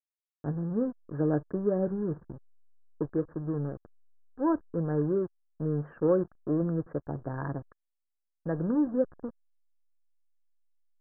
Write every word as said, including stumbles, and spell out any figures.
А на ней золотые орехи. Купец думает: вот и моей меньшой умнице подарок. Нагнул ветку